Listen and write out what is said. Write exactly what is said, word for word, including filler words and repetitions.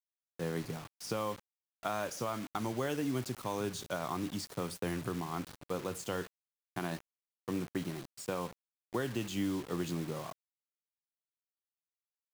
There we go. So, uh, so I'm I'm aware that you went to college uh, on the East Coast there in Vermont, but let's start kind of from the beginning. So, where did you originally grow up?